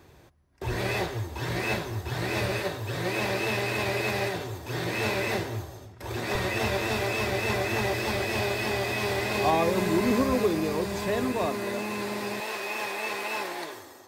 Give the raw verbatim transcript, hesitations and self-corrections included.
아, 여기 물이 흐르고 있네요. 어디 새는 것 같아요.